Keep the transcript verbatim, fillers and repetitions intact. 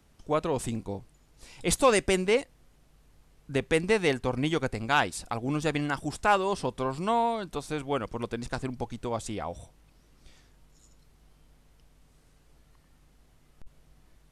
cuatro o cinco. Esto depende depende del tornillo que tengáis. Algunos ya vienen ajustados, otros no. Entonces, bueno, pues lo tenéis que hacer un poquito así a ojo.